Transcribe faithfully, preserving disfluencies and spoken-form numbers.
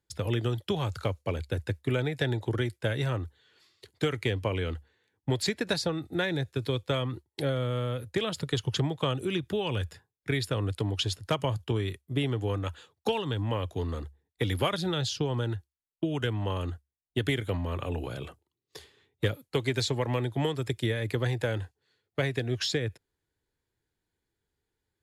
Sitä oli noin tuhat kappaletta, että kyllä niitä niin kuin riittää ihan törkeän paljon. Mutta sitten tässä on näin, että tuota, ö, tilastokeskuksen mukaan yli puolet riistaonnettomuuksista tapahtui viime vuonna kolmen maakunnan, eli Varsinais-Suomen, Uudenmaan ja Pirkanmaan alueella. Ja toki tässä on varmaan niin kuin monta tekijää, eikä vähintään, vähintään yksi se, että